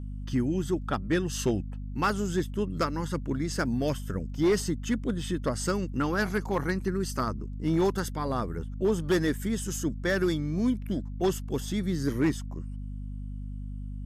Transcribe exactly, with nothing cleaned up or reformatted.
que usa o cabelo solto. Mas os estudos da nossa polícia mostram que esse tipo de situação não é recorrente no estado. Em outras palavras, os benefícios superam em muito os possíveis riscos.